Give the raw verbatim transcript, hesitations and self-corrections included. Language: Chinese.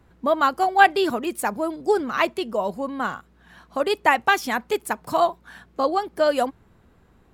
无嘛讲我你互你十分，阮嘛爱得五分嘛。互你台北城得十箍，无阮高雄